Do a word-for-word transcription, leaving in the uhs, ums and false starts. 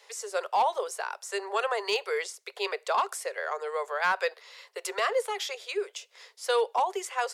services on all those apps, and one of my neighbors became a dog sitter on the Rover app, and the demand is actually huge. So all these households